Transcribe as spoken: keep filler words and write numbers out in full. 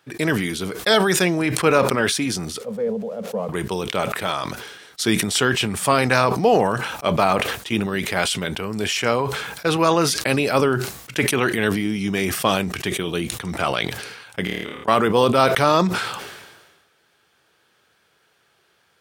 interviews of everything we put up in our seasons available at Broadway Bullet dot com. So you can search and find out more about Tina Marie Casamento and this show, as well as any other particular interview you may find particularly compelling. Again, Broadway Bullet dot com.